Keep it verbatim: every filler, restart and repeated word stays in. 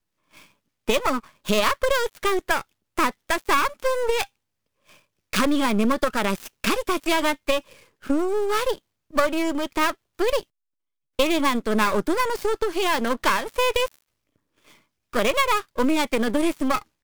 でもヘアプロを使うとたったさんぷんで髪が根元からしっかり立ち上がってふんわりボリュームたっぷりエレガントな大人のショートヘアの完成です。これならお目当てのドレスも